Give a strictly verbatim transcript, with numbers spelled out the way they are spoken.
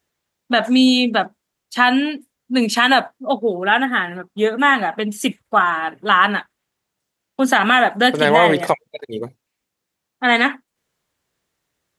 แบบมีแบบชั้นหนึ่งชั้นแบบโอ้โหร้านอาหารแบบเยอะมากอ่ะเป็นสิบกว่าร้านอ่ะคุณสามารถแบบเลือกแสดงว่ากินได้เลยอ่ะวิทคอมก็จะมีปะอะไรนะ